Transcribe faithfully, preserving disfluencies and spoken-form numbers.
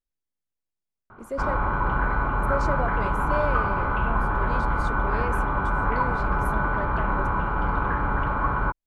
E você, che... você chegou a conhecer pontos turísticos tipo esse, Monte Fuji, que são